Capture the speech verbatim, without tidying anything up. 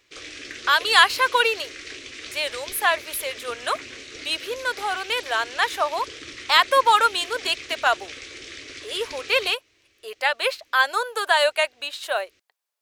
আমি আশা করিনি যে রুম সার্ভিসের জন্য বিভিন্ন ধরনের রান্না সহ এত বড় মেনু দেখতে পাবো। এই হোটেলে এটা বেশ আনন্দদায়ক এক বিষয়।